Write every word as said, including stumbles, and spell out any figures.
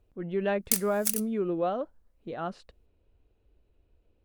"Would you like to drive the mule well?" he asked.